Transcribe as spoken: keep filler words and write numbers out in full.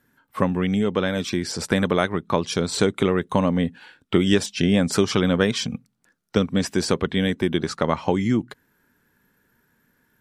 From renewable energy, sustainable agriculture, circular economy to E S G and social innovation. Don't miss this opportunity to discover how you